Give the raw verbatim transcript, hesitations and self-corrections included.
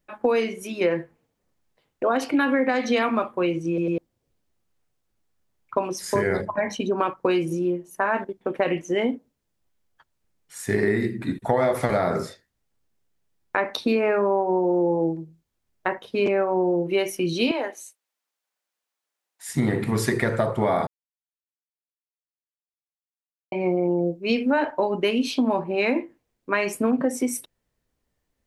A poesia. Eu acho que na verdade é uma poesia, como se fosse Certo. parte de uma poesia, sabe o que eu quero dizer? Sei. E qual é a frase? Aqui eu, aqui eu vi esses dias. Sim, é que você quer tatuar. Viva ou deixe morrer, mas nunca se esqueça.